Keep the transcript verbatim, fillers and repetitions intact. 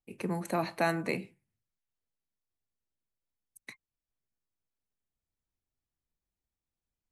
eh, que me gusta bastante.